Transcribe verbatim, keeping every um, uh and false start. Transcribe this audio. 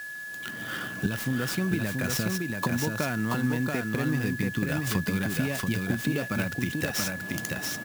La Fundación Vilacasas convoca anualmente premios de pintura, fotografía y escultura para artistas.